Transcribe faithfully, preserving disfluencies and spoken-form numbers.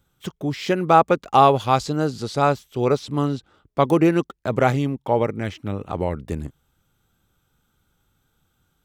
ژٕ کوٗششن باپتھ آو ہاسنس زٕساس ژورَس منٛز پگوڈنِک ابراہم کاور نیشنل ایوارڈ دِنہٕ۔